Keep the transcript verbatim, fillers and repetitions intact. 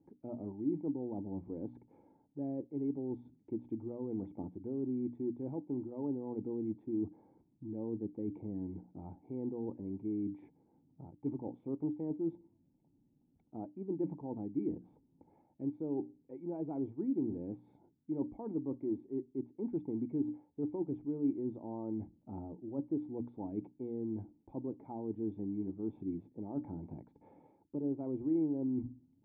a reasonable level of risk that enables kids to grow in responsibility, to, to help them grow in their own ability to know that they can uh, handle and engage uh, difficult circumstances, uh, even difficult ideas. And so, you know, as I was reading this, you know, part of the book is, it, it's interesting because their focus really is on uh, what this looks like in public colleges and universities in our context. But as I was reading them